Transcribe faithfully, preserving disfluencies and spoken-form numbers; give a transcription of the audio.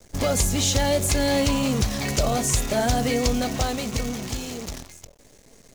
Посвящается им, кто оставил на память других.